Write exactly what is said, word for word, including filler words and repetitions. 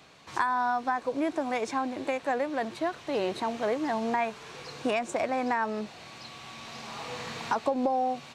À, và cũng như thường lệ trong những cái clip lần trước thì trong clip ngày hôm nay thì em sẽ lên làm uh, combo